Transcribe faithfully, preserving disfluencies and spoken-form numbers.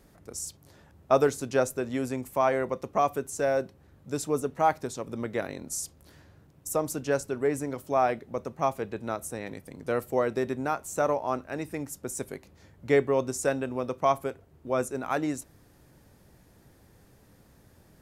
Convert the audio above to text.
practice. Others suggested using fire, but the Prophet said this was a practice of the Maggaians. Some suggested raising a flag, but the Prophet did not say anything. Therefore, they did not settle on anything specific. Gabriel descended when the Prophet was in Ali's